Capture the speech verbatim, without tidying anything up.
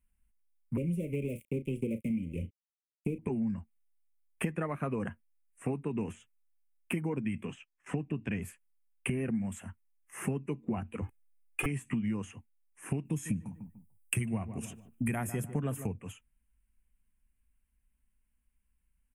Vamos a ver las fotos de la familia. Foto uno. Qué trabajadora. Foto dos. Qué gorditos. Foto tres. Qué hermosa. Foto cuatro. Qué estudioso. Foto cinco. Qué guapos. Gracias por las fotos.